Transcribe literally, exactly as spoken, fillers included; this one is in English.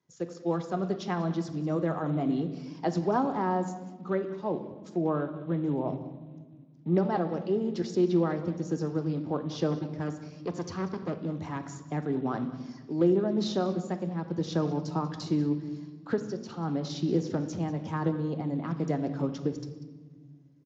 to explore some of the challenges, we know there are many, as well as great hope for renewal. No matter what age or stage you are, I think this is a really important show because it's a topic that impacts everyone. Later in the show, the second half of the show, we'll talk to Krista Thomas. She is from Tan Academy and an academic coach with